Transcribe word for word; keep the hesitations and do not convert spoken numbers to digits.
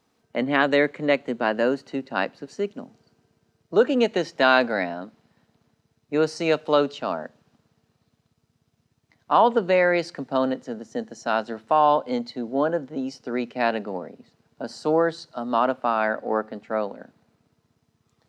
and how they're connected by those two types of signals. Looking at this diagram, you'll see a flow chart. All the various components of the synthesizer fall into one of these three categories: a source, a modifier, or a controller.